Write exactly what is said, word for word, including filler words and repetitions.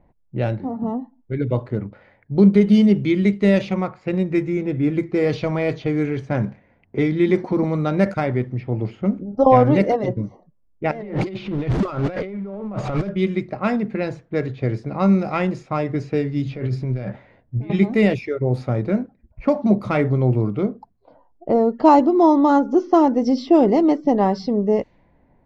Yani Hı hı. böyle bakıyorum. Bu dediğini birlikte yaşamak, senin dediğini birlikte yaşamaya çevirirsen evlilik kurumunda ne kaybetmiş olursun? Doğru, Yani ne evet. kaybın? Yani Evet. eşinle şu anda evli olmasan da birlikte aynı prensipler içerisinde, aynı, aynı saygı, sevgi içerisinde Hı hı. birlikte yaşıyor olsaydın çok mu kaybın olurdu? Ee, kaybım olmazdı. Sadece şöyle, mesela şimdi